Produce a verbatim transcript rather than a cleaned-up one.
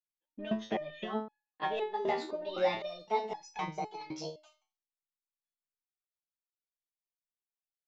No obstant això, aviat van descobrir la realitat dels camps de trànsit.